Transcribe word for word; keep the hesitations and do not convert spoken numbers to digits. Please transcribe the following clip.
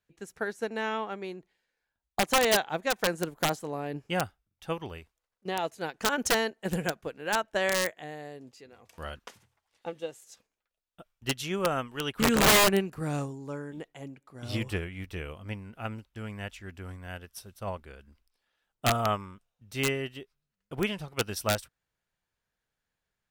this person now. I mean, I'll tell you, I've got friends that have crossed the line. Yeah, totally. Now it's not content, and they're not putting it out there, and, you know. Right. I'm just... Uh, did you, um, really quickly... You learn and grow, learn and grow. You do, you do. I mean, I'm doing that, you're doing that, it's it's all good. Um, did... We didn't talk about this last